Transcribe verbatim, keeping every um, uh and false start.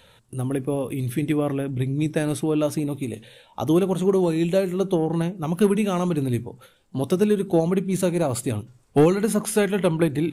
നമ്മളിപ്പോൾ infinity വാറിൽ bring me Thanos പോലെ ആ സീനൊക്കെ ഇല്ലേ, അതുപോലെ കുറച്ചും കൂടെ വൈൽഡായിട്ടുള്ള തോറിനെ നമുക്ക് എവിടെയും കാണാൻ പറ്റുന്നില്ല. ഇപ്പോൾ മൊത്തത്തിൽ ഒരു കോമഡി പീസാക്കിയ അവസ്ഥയാണ്. ഓൾറെഡി സക്സസ് ആയിട്ടുള്ള ടെംപ്ലേറ്റിൽ